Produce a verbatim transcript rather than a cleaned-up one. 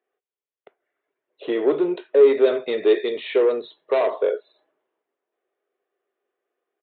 He wouldn't aid them in the insurance process.